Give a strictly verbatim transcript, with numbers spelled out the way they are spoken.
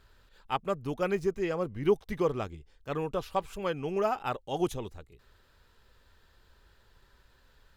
আপনার দোকানে যেতে আমার বিরক্তিকর লাগে কারণ ওটা সবসময় নোংরা আর অগোছালো থাকে।